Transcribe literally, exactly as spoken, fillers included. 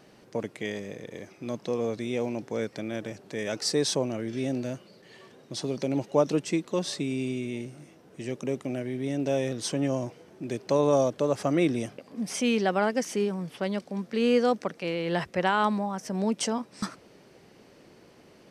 porque no todos los días uno puede tener este, acceso a una vivienda. Nosotros tenemos cuatro chicos y yo creo que una vivienda es el sueño de toda, toda familia. Sí, la verdad que sí, un sueño cumplido porque la esperábamos hace mucho.